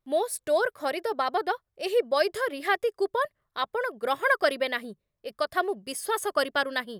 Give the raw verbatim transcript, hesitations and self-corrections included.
ମୋ ଷ୍ଟୋର୍ ଖରିଦ ବାବଦ ଏହି ବୈଧ ରିହାତି କୁପନ୍ ଆପଣ ଗ୍ରହଣ କରିବେ ନାହିଁ, ଏକଥା ମୁଁ ବିଶ୍ୱାସ କରିପାରୁ ନାହିଁ।